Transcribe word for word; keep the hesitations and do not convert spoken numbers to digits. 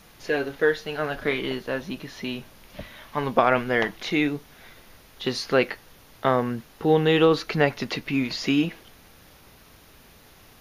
So the first thing on the crate is, as you can see on the bottom, there are two just like um, pool noodles connected to P V C.